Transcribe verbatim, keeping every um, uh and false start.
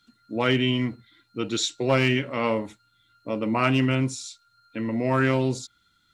lighting, the display of uh, the monuments and memorials,